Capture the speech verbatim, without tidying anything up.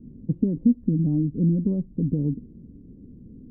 Our shared history and values enable us to build